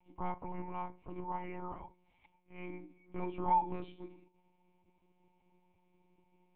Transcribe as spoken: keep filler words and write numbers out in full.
properly locked for the right arrow. And those are all listed.